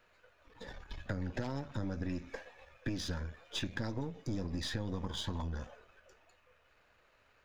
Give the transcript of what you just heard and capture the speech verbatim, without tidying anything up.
Cantà a Madrid, Pisa, Chicago i el Liceu de Barcelona.